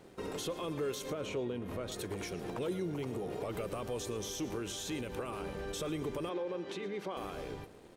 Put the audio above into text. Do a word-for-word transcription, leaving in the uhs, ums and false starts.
So under special investigation, ngayong linggo pagkatapos ng Super Cine Prime, sa linggo panalo ng T V five.